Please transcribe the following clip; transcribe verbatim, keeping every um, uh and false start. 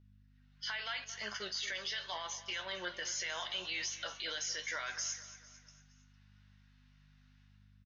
Highlights include stringent laws dealing with the sale and use of illicit drugs.